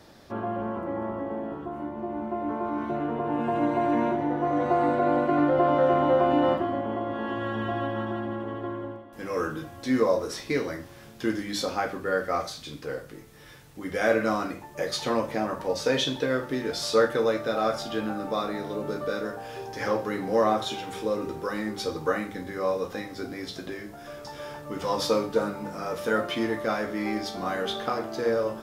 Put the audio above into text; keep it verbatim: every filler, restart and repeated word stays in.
In order to do all this healing through the use of hyperbaric oxygen therapy, we've added on external counterpulsation therapy to circulate that oxygen in the body a little bit better, to help bring more oxygen flow to the brain so the brain can do all the things it needs to do. We've also done uh, therapeutic I Vs, Myers cocktail,